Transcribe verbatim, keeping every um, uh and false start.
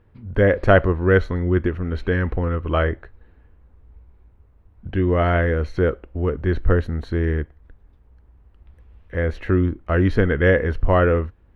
that type of wrestling with it from the standpoint of like, do I accept what this person said as truth? Are you saying that that is part of